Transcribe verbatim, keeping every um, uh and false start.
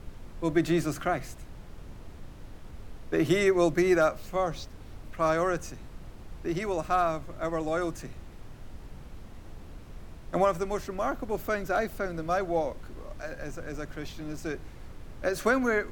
will be Jesus Christ. That he will be that first priority. That he will have our loyalty. And one of the most remarkable things I've found in my walk as, as a Christian is that it's when we're,